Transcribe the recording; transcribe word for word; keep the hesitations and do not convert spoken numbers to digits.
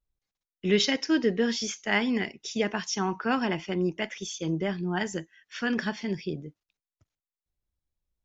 Le château de Burgistein qui appartient encore à la famille patricienne bernoise von Graffenried.